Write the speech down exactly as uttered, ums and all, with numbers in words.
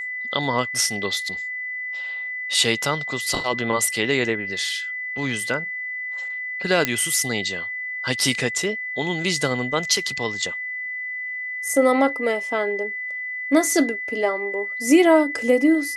Ama haklısın dostum. Şeytan kutsal bir maskeyle gelebilir. Bu yüzden Claudius'u sınayacağım. Hakikati onun vicdanından çekip alacağım. Sınamak mı efendim? Nasıl bir plan bu? Zira Claudius